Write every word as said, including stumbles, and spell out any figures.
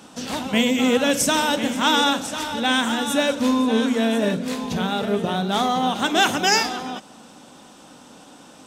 میرسد هر لحظه بوی کربلا. همه همه